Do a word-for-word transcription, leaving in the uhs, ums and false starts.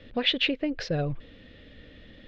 Why should she think so?